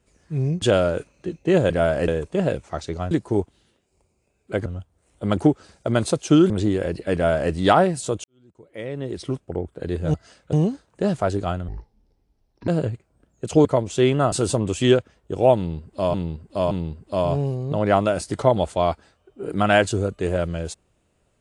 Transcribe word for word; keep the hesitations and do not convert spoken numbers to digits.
Mm. Så det, det, havde jeg, det havde jeg faktisk ikke regnet. Kunne, hvad kan man, at man kunne, at man så tydeligt, man siger, at, at, at jeg så tydeligt kunne ane et slutprodukt af det her. Mm. Det havde jeg faktisk ikke regnet med. Det havde jeg ikke. Jeg tror, det kom senere, så, som du siger, i Rom og, og, og mm. nogle af de andre. Altså, det kommer fra, man har altid hørt det her med